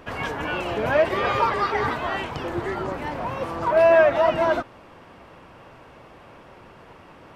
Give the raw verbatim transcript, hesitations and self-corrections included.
Good. Hey, well done.